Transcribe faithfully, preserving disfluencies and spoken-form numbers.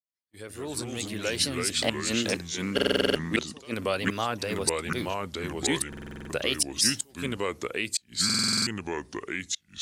You have rules and regulations, and talking about in my day was the eighties. Talking about the eighties. Talking about the eighties.